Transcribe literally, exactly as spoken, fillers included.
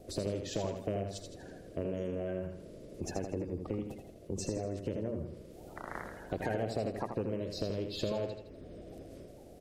on each side first, and then uh, take a little peek and see how he's getting on. Okay, let's have a couple of minutes on each side.